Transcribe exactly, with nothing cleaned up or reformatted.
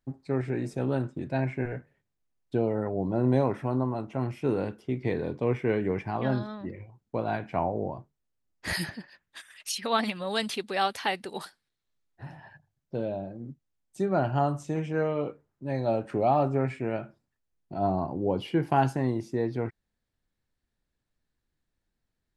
就是一些问题，但是就是我们没有说那么正式的 ticket 的，都是有啥问嗯，题过来找我。希望你们问题不要太多。对，基本上其实那个主要就是，呃，我去发现一些就是。